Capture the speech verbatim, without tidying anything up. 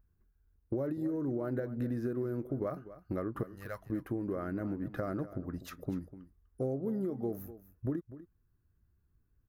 Waliyo oluwandaggirize lw'enkuba nga lutonnyera ku bitundu ana mu bitaano ku buli kikumi. Obunnyogovu buli